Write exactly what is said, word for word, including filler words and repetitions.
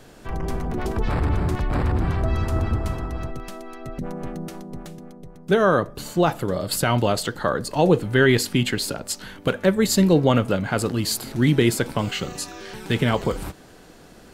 There are a plethora of Sound Blaster cards, all with various feature sets, but every single one of them has at least three basic functions. They can output